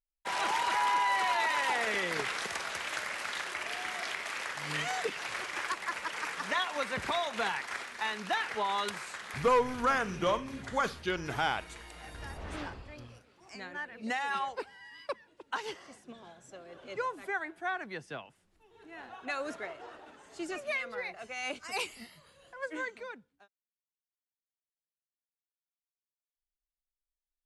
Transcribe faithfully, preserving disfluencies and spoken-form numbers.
That was a callback, and that was... the random question hat. Stop drinking. No, now... She's small, so it... it You're very proud of yourself. Yeah. No, it was great. She's just hammered, okay? I, that was very good.